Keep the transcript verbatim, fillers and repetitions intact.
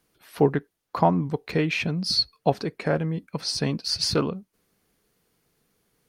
for the Convocations of the Academy of Saint Cecilia.